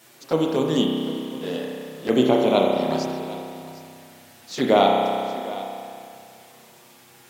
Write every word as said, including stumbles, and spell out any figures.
人々に、えー、呼びかけられていました。主が